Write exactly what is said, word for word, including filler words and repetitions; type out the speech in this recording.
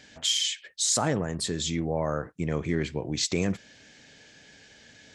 silence as you are, you know, here's what we stand for.